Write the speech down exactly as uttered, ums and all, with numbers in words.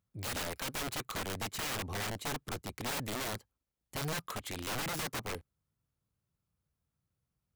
गिरायकां तांचे खरेदीच्या अणभवांचेर प्रतिक्रिया दिनात तेन्ना खचिल्लेवरी जाता पळय.